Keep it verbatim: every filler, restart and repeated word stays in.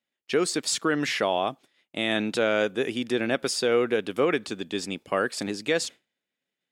Joseph Scrimshaw, and uh, the, he did an episode uh, devoted to the Disney parks, and his guest